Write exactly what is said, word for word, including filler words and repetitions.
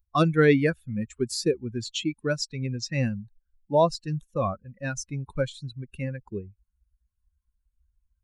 Andrei Yefimych would sit with his cheek resting in his hand, lost in thought and asking questions mechanically.